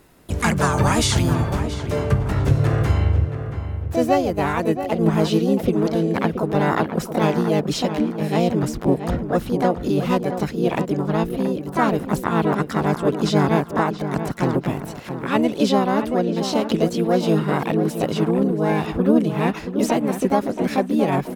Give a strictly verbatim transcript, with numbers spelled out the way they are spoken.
أربعة وعشرين. تزايد عدد المهاجرين في المدن الكبرى الأسترالية بشكل غير مسبوق، وفي ضوء هذا التغيير الديمغرافي تعرف أسعار العقارات والإيجارات بعض التقلبات. عن الإيجارات والمشاكل التي يواجهها المستأجرون وحلولها يسعدنا استضافة الخبيرة